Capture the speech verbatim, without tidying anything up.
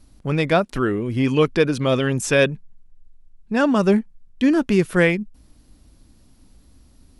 When they got through, he looked at his mother and said, "Now, mother, do not be afraid."